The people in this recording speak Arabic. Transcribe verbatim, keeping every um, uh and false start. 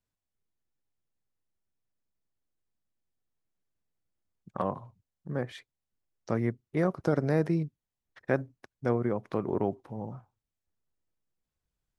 اه ماشي. طيب ايه اكتر نادي خد دوري ابطال اوروبا؟